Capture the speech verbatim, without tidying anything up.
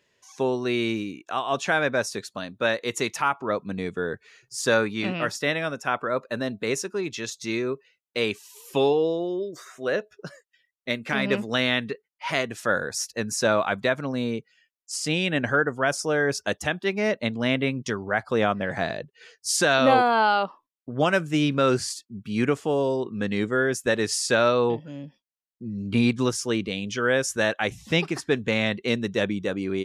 fully, I'll, I'll try my best to explain, but it's a top rope maneuver. So you mm-hmm. are standing on the top rope and then basically just do a full flip and kind mm-hmm. of land head first. And so I've definitely seen and heard of wrestlers attempting it and landing directly on their head. So no. one of the most beautiful maneuvers that is so mm-hmm. needlessly dangerous that I think it's been banned in the W W E.